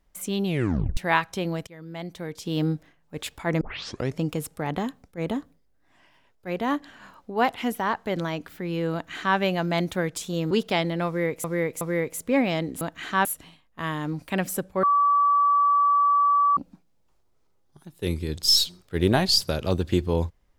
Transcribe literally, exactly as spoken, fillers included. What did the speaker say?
Seeing you interacting with your mentor team, which part of I think is Breda, Breda, Breda. What has that been like for you, having a mentor team weekend and over your, over your, over your experience, have um, kind of support? I think it's pretty nice that other people